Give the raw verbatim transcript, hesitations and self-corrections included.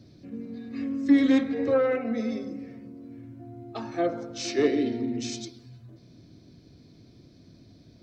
Feel it burn me, I have changed.